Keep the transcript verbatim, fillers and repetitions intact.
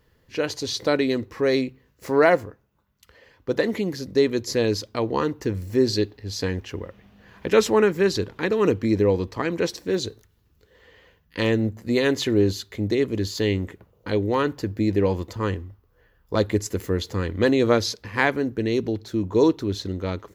just to study and pray forever. But then King David says, I want to visit his sanctuary. I just want to visit. I don't want to be there all the time, just visit. And the answer is, King David is saying, I want to be there all the time, like it's the first time. Many of us haven't been able to go to a synagogue